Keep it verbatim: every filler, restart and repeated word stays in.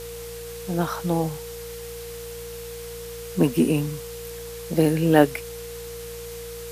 אנחנו מגיעים ולג...